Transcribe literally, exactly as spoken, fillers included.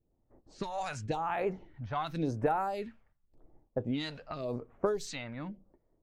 Saul has died. Jonathan has died at the end of First Samuel.